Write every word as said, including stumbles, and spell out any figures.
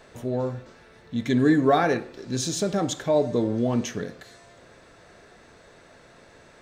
for. You can rewrite it. This is sometimes called the one trick.